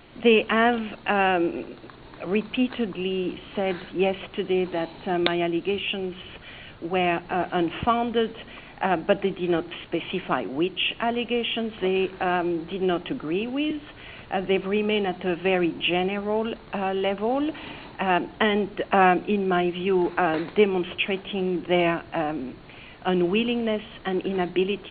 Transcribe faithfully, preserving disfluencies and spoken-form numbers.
They have um, repeatedly said yesterday that uh, my allegations were uh, unfounded, uh, but they did not specify which allegations they um, did not agree with. Uh, they've remained at a very general uh, level, um, and um, in my view, uh, demonstrating their um, unwillingness and inability